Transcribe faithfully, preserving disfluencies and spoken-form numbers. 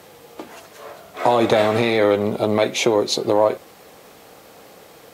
eye down here and, and make sure it's at the right